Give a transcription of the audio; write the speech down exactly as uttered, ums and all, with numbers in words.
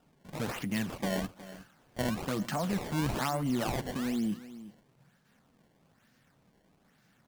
pushed against her. And so talk us through how you actually